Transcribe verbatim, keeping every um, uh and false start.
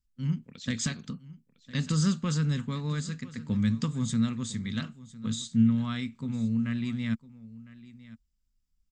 Ujú, por así decirlo. exacto. Entonces, pues en el juego ese que te comento funciona algo similar. Pues no hay como una línea